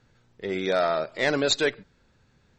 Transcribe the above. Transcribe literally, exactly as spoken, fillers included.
a uh, animistic